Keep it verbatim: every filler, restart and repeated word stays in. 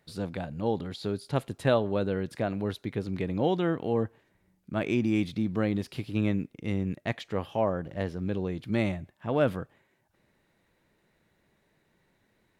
as I've gotten older. So it's tough to tell whether it's gotten worse because I'm getting older or my A D H D brain is kicking in, in extra hard as a middle-aged man. However,